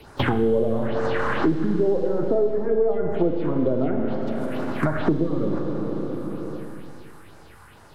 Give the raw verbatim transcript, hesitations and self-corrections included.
Voilà. Et puis, donc, uh, so here we are in Switzerland then, eh? Next to Bern.